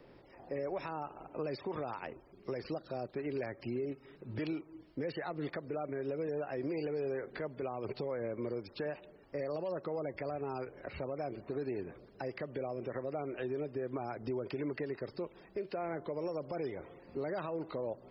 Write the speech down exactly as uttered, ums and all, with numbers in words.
ee waxa la isku raacay la isla qaatay in la hakiyay bil meeshii abil ka bilaabmay labadeeda ay meel labadeeda ka bilaabanto ee Maroodijeex ee labada gobol ee kalena Rabadaan tabadeeda ay ka bilaabanto Rabadaan ciidamada ma diiwaan kelimo keli karto intaana gobolada bariga laga hawl karo